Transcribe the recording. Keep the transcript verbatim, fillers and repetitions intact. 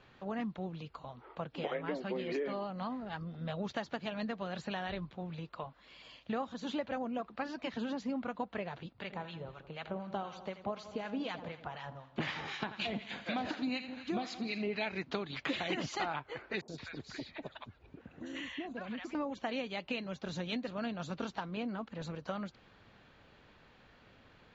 Buena en público, porque bueno, además, oye, esto, ¿no? Me gusta especialmente podérsela dar en público. Luego Jesús le preguntó, lo que pasa es que Jesús ha sido un poco precavido, porque le ha preguntado a usted por si había preparado. más bien, Yo... más bien era retórica esa, esa expresión. No, pero a mí sí me gustaría, ya que nuestros oyentes, bueno, y nosotros también, ¿no? Pero sobre todo nuestros